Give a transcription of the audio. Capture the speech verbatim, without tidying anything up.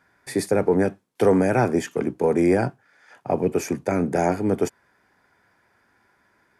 ύστερα από μια τρομερά δύσκολη πορεία από το Σουλτάν Ντάγ με το